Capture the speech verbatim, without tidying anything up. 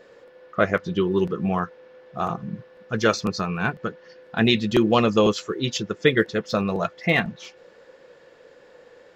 Probably have to do a little bit more um, adjustments on that, but I need to do one of those for each of the fingertips on the left hand.